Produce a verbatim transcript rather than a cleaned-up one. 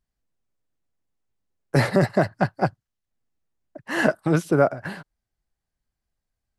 بص لا،